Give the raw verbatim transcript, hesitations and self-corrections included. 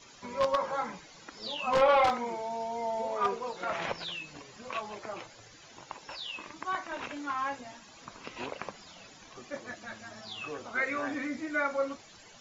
You are welcome. You are welcome. You are welcome. You are welcome. Good. Okay, you